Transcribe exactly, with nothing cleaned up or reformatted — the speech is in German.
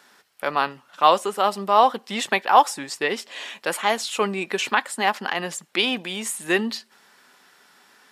wenn man raus ist aus dem Bauch, die schmeckt auch süßlich. Das heißt, schon die Geschmacksnerven eines Babys sind